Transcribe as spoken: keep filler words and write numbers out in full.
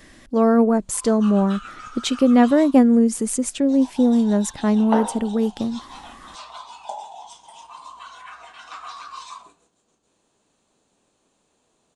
Laura wept still more, but she could never again lose the sisterly feeling those kind words had awakened.